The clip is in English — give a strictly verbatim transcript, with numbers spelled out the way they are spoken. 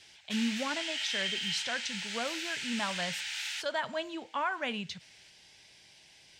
And you want to make sure that you start to grow your email list so that when you are ready to